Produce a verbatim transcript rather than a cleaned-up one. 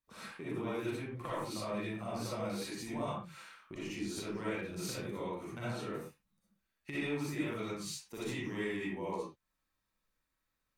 in the way that it prophesied in Isaiah sixty-one, which Jesus had read in the synagogue of Nazareth. Here was the evidence that he really was